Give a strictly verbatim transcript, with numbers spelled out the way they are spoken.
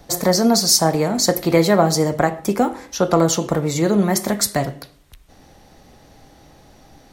La destresa necessària s'adquireix a base de pràctica sota la supervisió d'un mestre expert.